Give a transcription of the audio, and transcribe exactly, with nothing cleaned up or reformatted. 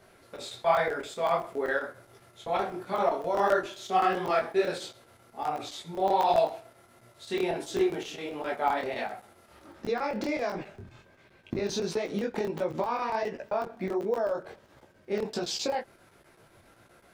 Aspire software. So I can cut a large sign like this on a small C N C machine like I have. The idea is, is that you can divide up your work into sections.